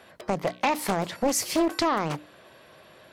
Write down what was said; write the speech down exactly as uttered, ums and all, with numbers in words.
but the effort was futile.